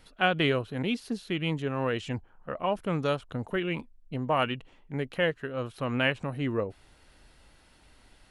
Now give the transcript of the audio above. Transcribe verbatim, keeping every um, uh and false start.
ideals in each succeeding generation are often thus concretely embodied in the character of some national hero.